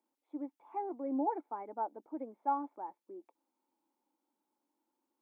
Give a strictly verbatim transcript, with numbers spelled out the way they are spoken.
She was terribly mortified about the pudding sauce last week.